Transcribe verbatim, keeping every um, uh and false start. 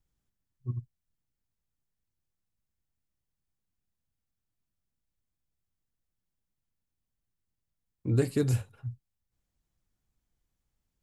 ليه كده؟